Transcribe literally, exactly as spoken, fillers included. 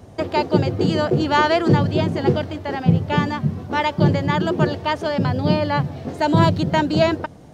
que ha cometido, y va a haber una audiencia en la Corte Interamericana para condenarlo por el caso de Manuela. Estamos aquí también